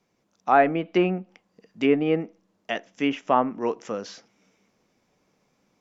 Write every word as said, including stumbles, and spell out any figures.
I am meeting Demian at Fish Farm Road first